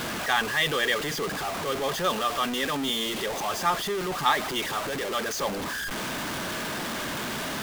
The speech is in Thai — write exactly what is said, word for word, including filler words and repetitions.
การให้โดยเร็วที่สุดครับโดยวอเชอร์ของเราตอนนี้เรามีเดี๋ยวขอทราบชื่อลูกค้าอีกทีครับแล้วเดี๋ยวเราจะส่ง